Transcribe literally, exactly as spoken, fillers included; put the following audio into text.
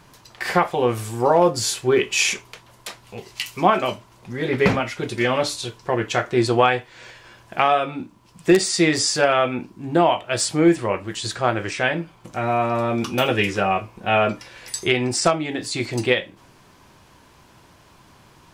couple of rods which might not really be much good, to be honest. I'll probably chuck these away. Um, this is um, not a smooth rod, which is kind of a shame. Um, none of these are. Um, in some units you can get